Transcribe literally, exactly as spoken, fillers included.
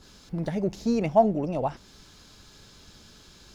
มึงจะให้กูขี้ในห้องกูหรือไงวะ